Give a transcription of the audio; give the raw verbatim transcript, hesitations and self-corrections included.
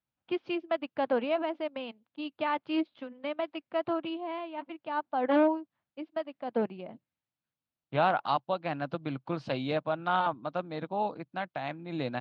किस चीज में दिक्कत हो रही है वैसे मेन, कि क्या चीज चुनने में दिक्कत हो रही है या फिर क्या पढ़ूं इसमें दिक्कत हो रही है? यार आपका कहना तो बिल्कुल सही है, पर ना मतलब मेरे को इतना टाइम नहीं लेना